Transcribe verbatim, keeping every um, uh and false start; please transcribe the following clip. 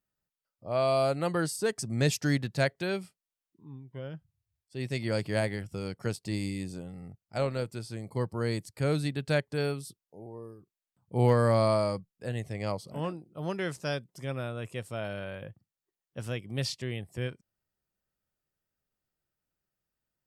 Uh, number six, Mystery Detective. Okay. So you think you're like your Agatha Christie's, and I don't know if this incorporates cozy detectives or or uh, anything else. I, want, I wonder if that's gonna like if uh if like mystery and th-